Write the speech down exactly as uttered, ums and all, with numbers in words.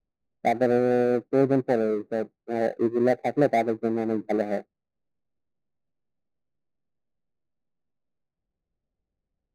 তাদের প্রয়োজন পড়ে এইসব আহ, এগুলা থাকলে তাদের জন্য অনেক ভালো হয়।